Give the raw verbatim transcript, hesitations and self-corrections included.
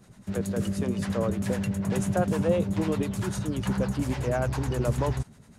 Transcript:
per tradizioni storiche, l'estate è uno dei più significativi teatri della box